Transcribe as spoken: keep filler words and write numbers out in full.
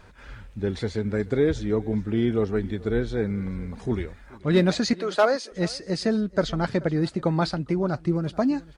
del sesenta y tres, yo cumplí los veintitrés en julio. Oye, no sé si tú sabes, ¿es, es el personaje periodístico más antiguo en activo en España?